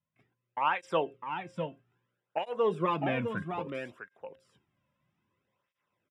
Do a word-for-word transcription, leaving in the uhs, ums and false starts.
I so I so all those Rob all Manfred those Rob quotes. Manfred quotes.